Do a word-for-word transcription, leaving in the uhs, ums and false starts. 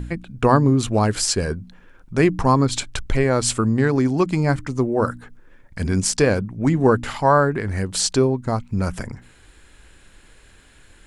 Dharmu's wife said, "They promised to pay us for merely looking after the work, and instead we worked hard and have still got nothing."